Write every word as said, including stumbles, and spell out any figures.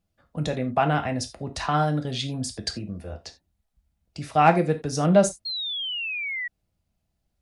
unter dem Banner eines brutalen Regimes betrieben wird. Die Frage wird besonders